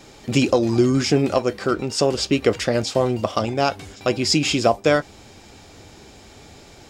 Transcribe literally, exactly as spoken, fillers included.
the illusion of the curtain, so to speak, of transforming behind that. Like, you see she's up there,